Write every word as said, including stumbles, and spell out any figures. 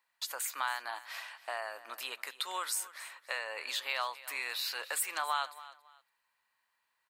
Esta semana, uh, no dia catorze, uh, Israel ter assinalado